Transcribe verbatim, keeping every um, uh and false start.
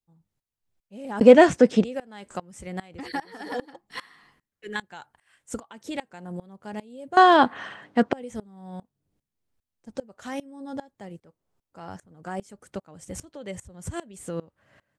えー、上げ出すとキリがないかもしれないですけど、そのなんかすごい明らかなものから言えば、やっぱりその例えば買い物だったりとか、その外食とかをして外でそのサービスを